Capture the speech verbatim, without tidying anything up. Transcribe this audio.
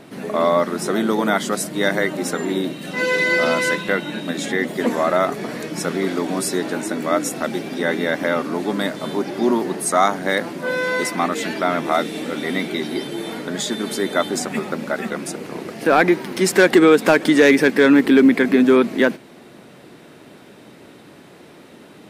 और सभी लोगों ने आश्वस्त किया है कि सभी सेक्टर मजिस्ट्रेट के द्वारा सभी लोगों से जनसंवाद स्थापित किया गया है और लोगों में अभूतपूर्व उत्साह है इस मानव श्रृंखला में भाग लेने के लिए। तो निश्चित रूप से काफी सफलतम कार्यक्रम सफल होगा। तो आगे किस तरह की व्यवस्था की जाएगी सर तिरानवे किलोमीटर के जो या